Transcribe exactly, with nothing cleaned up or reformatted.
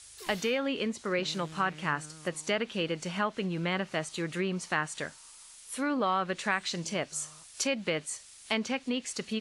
a daily inspirational podcast that's dedicated to helping you manifest your dreams faster through law of attraction tips, tidbits, and techniques to people